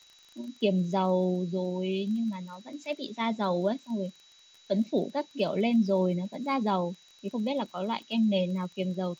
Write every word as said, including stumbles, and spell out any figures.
Ưm, kiềm dầu rồi nhưng mà nó vẫn sẽ bị ra dầu ấy, xong rồi phấn phủ các kiểu lên rồi nó vẫn ra dầu. Thì không biết là có loại kem nền nào kiềm dầu